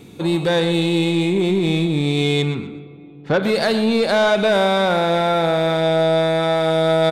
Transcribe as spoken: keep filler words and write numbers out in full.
فبأي آلاء